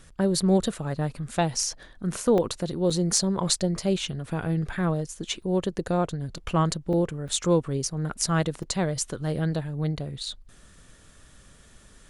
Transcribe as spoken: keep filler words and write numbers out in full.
I was mortified, I confess, and thought that it was in some ostentation of her own powers that she ordered the gardener to plant a border of strawberries on that side of the terrace that lay under her windows.